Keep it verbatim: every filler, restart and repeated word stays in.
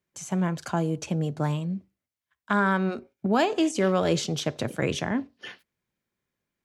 to sometimes call you Timmy Blaine. Um, what is your relationship to Frasier?